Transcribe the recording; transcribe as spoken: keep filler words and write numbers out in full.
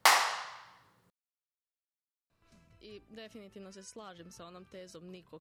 I definitivno se slažem sa onom tezom Niko